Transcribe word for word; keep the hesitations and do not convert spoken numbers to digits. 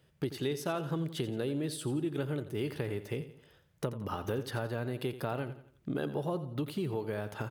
पिछले साल हम चेन्नई में सूर्य ग्रहण देख रहे थे, तब बादल छा जाने के कारण मैं बहुत दुखी हो गया था।